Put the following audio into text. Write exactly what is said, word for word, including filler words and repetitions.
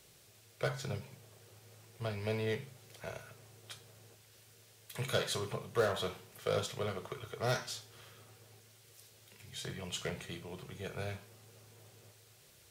back to the main menu. Uh, okay, so we've got the browser first. We'll have a quick look at that. You can see the on-screen keyboard that we get there.